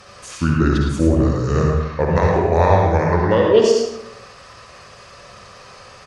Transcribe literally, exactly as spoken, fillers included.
Three days before that, yeah. I'm not gonna lie, I'm running like, what's